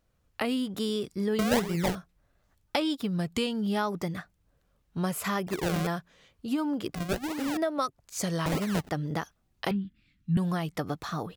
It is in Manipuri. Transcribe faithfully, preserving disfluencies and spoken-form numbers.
ꯑꯩꯒꯤ ꯂꯣꯏꯅꯕꯤꯅ ꯑꯩꯒꯤ ꯃꯇꯦꯡ ꯌꯥꯎꯗꯅ ꯃꯁꯥꯒꯤ ꯑꯣꯏꯅ ꯌꯨꯝꯒꯤ ꯊꯕꯛ ꯄꯨꯝꯅꯃꯛ ꯆꯂꯥꯏꯕ ꯃꯇꯝꯗ ꯑꯩ ꯅꯨꯡꯉꯥꯏꯇꯕ ꯐꯥꯎꯏ꯫